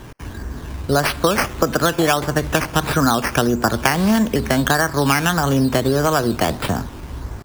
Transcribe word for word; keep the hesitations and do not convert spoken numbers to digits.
L'espòs pot retirar els efectes personals que li pertanyen i que encara romanen a l'interior de l'habitatge.